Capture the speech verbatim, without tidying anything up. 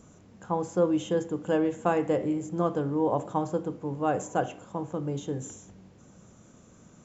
Council wishes to clarify that it is not the role of Council to provide such confirmations